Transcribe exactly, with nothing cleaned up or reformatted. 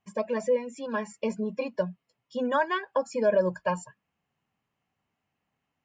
Esta clase de enzimas es nitrito, quinona oxidorreductasa.